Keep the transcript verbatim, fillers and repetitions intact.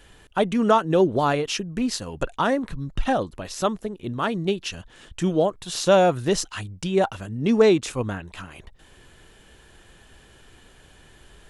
I do not know why it should be so, but I am compelled by something in my nature to want to serve this idea of a new age for mankind.